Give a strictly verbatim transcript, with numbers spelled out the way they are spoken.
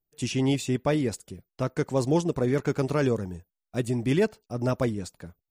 в течение всей поездки, так как возможна проверка контролерами. Один билет – одна поездка.